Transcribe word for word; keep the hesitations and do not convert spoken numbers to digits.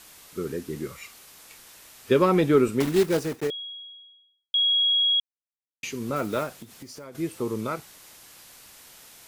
böyle geliyor. Devam ediyoruz. Milli Gazete şunlarla iktisadi sorunlar